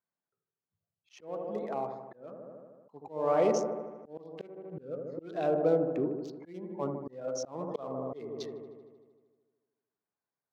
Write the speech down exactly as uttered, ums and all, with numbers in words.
Shortly after, Cocorice posted the full album to stream on their SoundCloud page.